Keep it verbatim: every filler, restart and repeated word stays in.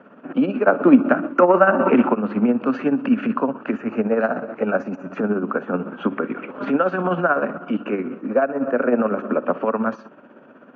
y gratuita todo el conocimiento científico que se genera en las instituciones de educación superior. Si no hacemos nada y que ganen terreno las plataformas